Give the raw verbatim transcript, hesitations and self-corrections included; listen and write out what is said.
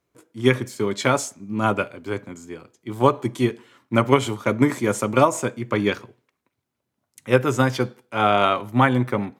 Ехать всего час, надо обязательно это сделать. И вот таки на прошлых выходных я собрался и поехал. Это значит, а, в маленьком